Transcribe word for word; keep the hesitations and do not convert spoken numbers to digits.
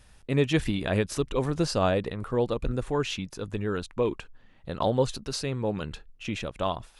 In a jiffy I had slipped over the side and curled up in the fore sheets of the nearest boat, and almost at the same moment she shoved off.